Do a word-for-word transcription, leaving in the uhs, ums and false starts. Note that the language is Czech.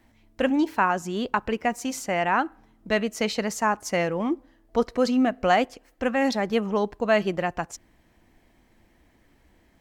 První fází aplikací séra Bevit C šedesát sérum podpoříme pleť v prvé řadě v hloubkové hydrataci.